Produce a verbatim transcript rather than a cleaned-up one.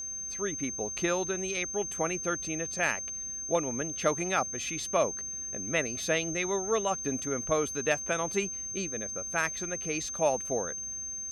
Three people killed in the April twenty thirteen attack, one woman choking up as she spoke, and many saying they were reluctant to impose the death penalty even if the facts in the case called for it.